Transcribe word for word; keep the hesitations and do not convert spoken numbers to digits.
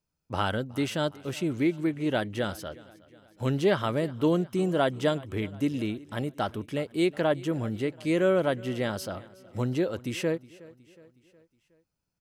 भारत देशांत अशीं वेगवेगळीं राज्यां आसात. म्हणजे हांवें दोन तीन राज्यांक भेट दिल्ली आनी तातूंतलें एक राज्य म्हणजे केरळ राज्य जें आसा, म्हणजे अतिशय